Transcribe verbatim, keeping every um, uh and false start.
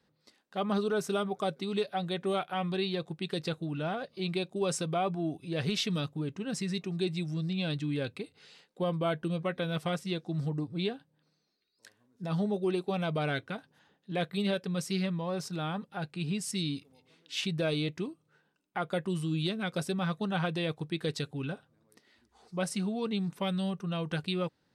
kama hazur alah salam wakati ule angetoa amri ya kupika chakula ingekuwa sababu ya heshima kwetu na sisi tungejivunia juu yake kwamba tumepata nafasi ya kumhudumia na humo kulikuwa na baraka. Lakini hata masihi maud salam akihisi shida yetu akatuzuia na akasema hakuna haja ya kupika chakula. Basi huo ni mfano tunaotakiwa